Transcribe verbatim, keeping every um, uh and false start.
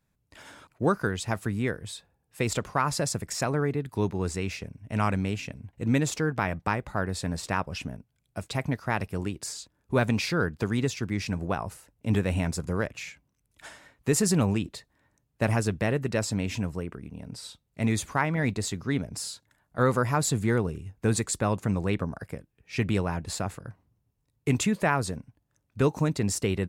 Workers have for years faced a process of accelerated globalization and automation administered by a bipartisan establishment of technocratic elites who have ensured the redistribution of wealth into the hands of the rich. This is an elite that has abetted the decimation of labor unions and whose primary disagreements are over how severely those expelled from the labor market should be allowed to suffer. In two thousand, Bill Clinton stated